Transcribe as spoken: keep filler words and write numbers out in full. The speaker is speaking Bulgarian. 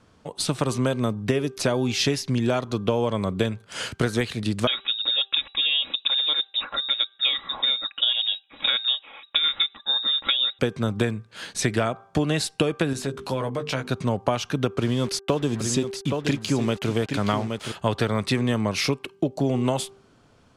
са в размер на девет цяло и шест милиарда долара на ден. През две хиляди и двадесета пет на ден. Сега поне сто и петдесет кораба чакат на опашка да преминат сто деветдесет и три километровия канал. Алтернативният маршрут около нос